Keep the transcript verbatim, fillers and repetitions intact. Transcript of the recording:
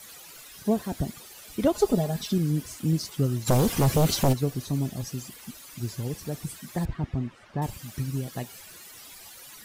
What happened? It also could have actually mixed, mixed your result, like mixed your result with someone else's results. Like that happened. That really like